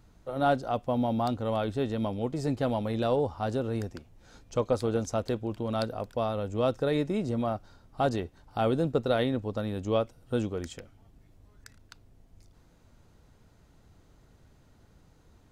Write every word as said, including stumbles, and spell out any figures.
અનાજ આપવામાં માંગ કરવામાં આવી છે, જેમાં મોટી સંખ્યામાં મહિલાઓ હાજર રહી હતી। ચોક્કસ વજન સાથે પૂરતું અનાજ આપવા રજૂઆત કરાઈ હતી, જેમાં આજે આવેદનપત્ર આપીને પોતાની રજૂઆત રજૂ કરી છે।